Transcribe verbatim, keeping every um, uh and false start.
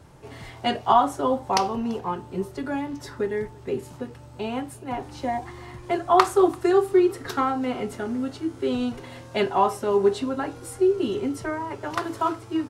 And also follow me on Instagram, Twitter, Facebook, and Snapchat. And also feel free to comment and tell me what you think and also what you would like to see. Interact. I want to talk to you